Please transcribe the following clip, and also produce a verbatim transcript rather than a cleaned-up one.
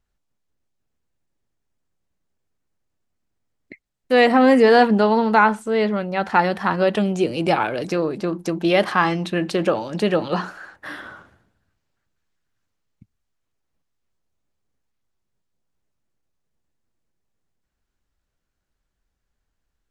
对，他们觉得你都那么大岁数，你要谈就谈个正经一点儿的，就就就别谈这这种这种了。